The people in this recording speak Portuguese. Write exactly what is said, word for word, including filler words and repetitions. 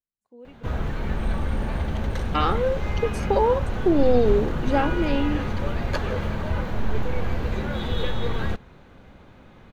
Ah, que fofo! Já amei.